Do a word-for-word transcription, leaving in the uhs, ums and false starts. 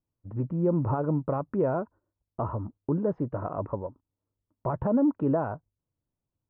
द्वितीयं भागं प्राप्य अहम् उल्लसितः अभवम्। पठनं किल